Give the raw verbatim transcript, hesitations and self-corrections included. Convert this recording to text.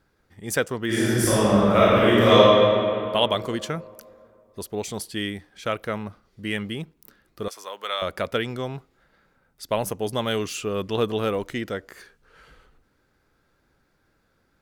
Insight for Business som rád privítal Pála Bankoviča zo spoločnosti Sharkam bé en bé, ktorá sa zaoberá cateringom. S Pálom sa poznáme už dlhé, dlhé roky, tak